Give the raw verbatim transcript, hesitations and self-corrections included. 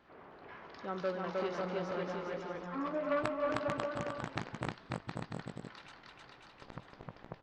Yeah, I'm building my fuse, I'm building my fuse.